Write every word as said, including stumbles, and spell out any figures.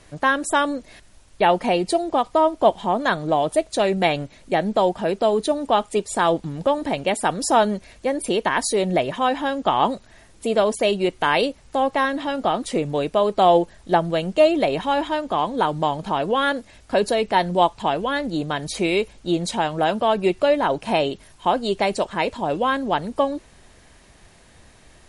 擔心，尤其中國當局可能羅織罪名，引導佢到中國接受唔公平嘅審訊，因此打算離開香港。至到四月底，多間香港傳媒報道，林榮基離開香港流亡台灣。佢最近獲台灣移民署延長兩個月居留期，可以繼續喺台灣揾工。